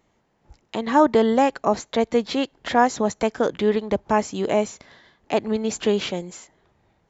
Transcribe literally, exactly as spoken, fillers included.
and how the lack of strategic trust was tackled during the past U S administrations